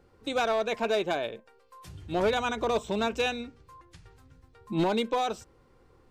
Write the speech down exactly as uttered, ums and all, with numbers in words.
देखा जाए था। महिला मानकर सोना चेन, मनी पर्स